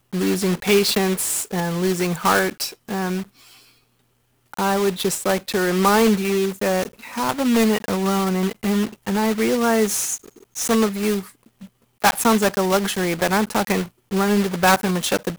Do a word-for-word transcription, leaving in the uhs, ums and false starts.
losing patience and losing heart, um, I would just like to remind you that have a minute alone. And, and, and I realize some of you, that sounds like a luxury, but I'm talking run into the bathroom and shut the